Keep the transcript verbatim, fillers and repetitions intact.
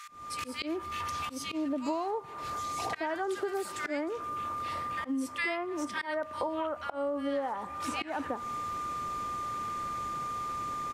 You see? You see the ball tied onto the string, and the string is tied up all over there. See up there.